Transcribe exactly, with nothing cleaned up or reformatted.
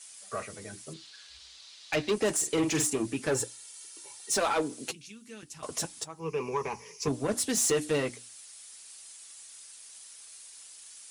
brush up against them. I think that's interesting because, so I, could you go tell, t- talk a little bit more about, so what specific